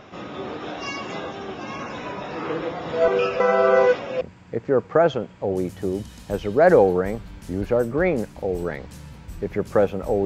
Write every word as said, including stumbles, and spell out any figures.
If your present O E tube has a red O-ring, use our green O-ring. If your present O